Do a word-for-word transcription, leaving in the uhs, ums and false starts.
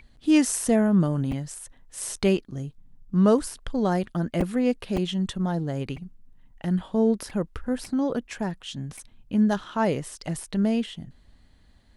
He is ceremonious, stately, most polite on every occasion to my lady, and holds her personal attractions in the highest estimation.